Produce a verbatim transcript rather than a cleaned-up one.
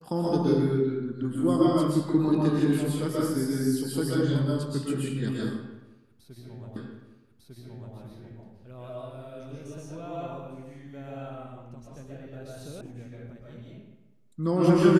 prendre, de, de, de voir un petit peu comment étaient les gens sur place. C'est sur ça que j'aimerais un petit peu que tu m'éclaires. Absolument, absolument, absolument. Alors, euh, je voudrais savoir, tu vas t'installer là-bas seul, tu vas accompagner? Non, j'ai jamais